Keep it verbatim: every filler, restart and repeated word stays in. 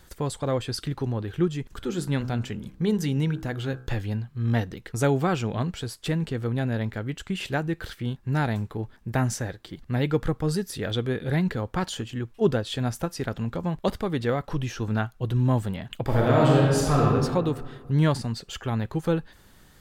składało się z kilku młodych ludzi, którzy z nią tańczyli. Między innymi także pewien medyk. Zauważył on przez cienkie wełniane rękawiczki ślady krwi na ręku danserki. Na jego propozycję, ażeby rękę opatrzyć lub udać się na stację ratunkową, odpowiedziała Kudiszówna odmownie. Opowiadała, że spadła ze schodów, niosąc szklany kufel,